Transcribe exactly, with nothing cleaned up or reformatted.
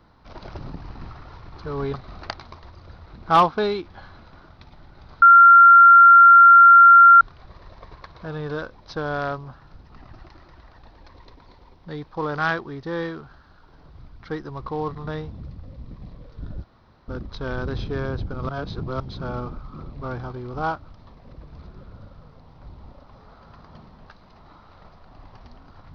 Joey. Alfie. Any that um, need pulling out, we do. Treat them accordingly. But uh, this year it's been allowed to burn, so I'm very happy with that.